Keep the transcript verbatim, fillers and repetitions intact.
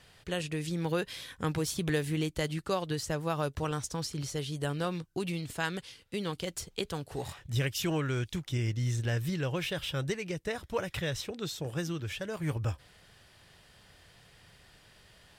Plage de Wimereux, impossible vu l'état du corps de savoir pour l'instant s'il s'agit d'un homme ou d'une femme. Une enquête est en cours. Direction le Touquet, Élise. La ville recherche un délégataire pour la création de son réseau de chaleur urbain.